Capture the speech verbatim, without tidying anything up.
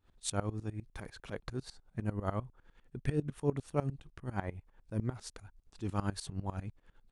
So the tax collectors, in a row, appeared before the throne to pray their master to devise some way